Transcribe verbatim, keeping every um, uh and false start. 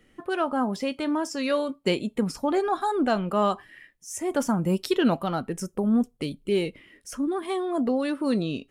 プロが教えてますよって言っても、それの判断が生徒さんできるのかなってずっと思っていて、その辺はどういうふうに